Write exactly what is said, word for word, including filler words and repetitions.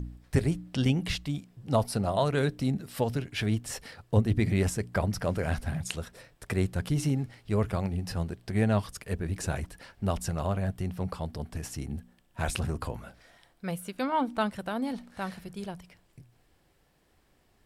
drittlinkste Nationalrätin von der Schweiz. Und ich begrüße ganz, ganz recht herzlich die Greta Gysin, Jahrgang neunzehnhundertdreiundachtzig, eben wie gesagt, Nationalrätin vom Kanton Tessin. Herzlich willkommen. Merci vielmals. Danke, Daniel. Danke für die Einladung.